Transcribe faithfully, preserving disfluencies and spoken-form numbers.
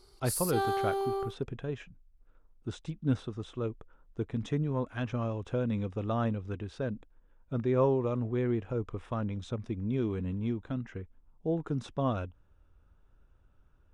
I followed so... the track with precipitation. The steepness of the slope, the continual agile turning of the line of the descent, and the old unwearied hope of finding something new in a new country, all conspired.